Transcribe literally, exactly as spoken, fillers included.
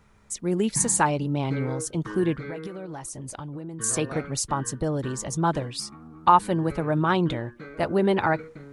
Relief Society manuals included regular lessons on women's sacred responsibilities as mothers, often with a reminder that women are